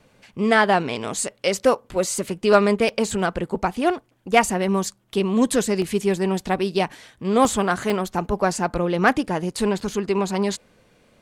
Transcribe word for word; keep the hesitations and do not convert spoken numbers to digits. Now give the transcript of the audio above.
nada menos. Esto, pues efectivamente, es una preocupación. Ya sabemos que muchos edificios de nuestra villa no son ajenos tampoco a esa problemática. De hecho, en estos últimos años